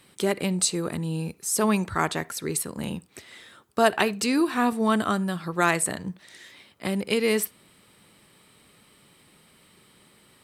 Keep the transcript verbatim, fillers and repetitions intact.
get into any sewing projects recently, but I do have one on the horizon, and it is